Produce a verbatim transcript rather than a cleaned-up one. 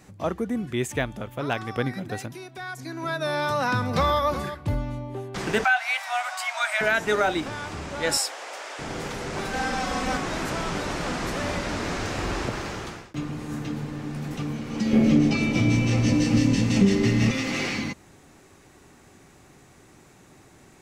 अर्को दिन बेस क्याम्पतर्फ लाग्ने पनि गर्दछन्। Nepal eight for Timo here at Deurali. Yes.